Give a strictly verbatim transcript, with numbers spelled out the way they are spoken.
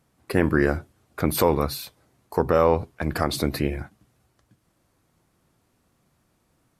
Cambria, Consolas, Corbel and Constantia.